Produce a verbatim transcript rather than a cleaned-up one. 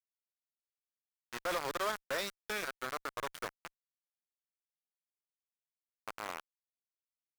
De los otros veinte, esta es la primera opción.